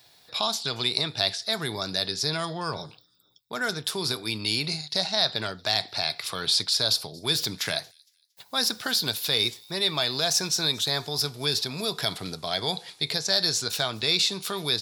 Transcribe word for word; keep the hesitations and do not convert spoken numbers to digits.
positively impacts everyone that is in our world. What are the tools that we need to have in our backpack for a successful wisdom trek? Well, as a person of faith, many of my lessons and examples of wisdom will come from the Bible because that is the foundation for wisdom.